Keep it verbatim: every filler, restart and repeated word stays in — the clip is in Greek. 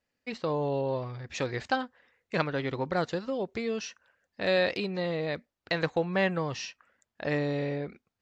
Στο επεισόδιο επτά είχαμε τον Γιώργο Μπράτσο εδώ, ο οποίος ε, είναι ενδεχομένως ε,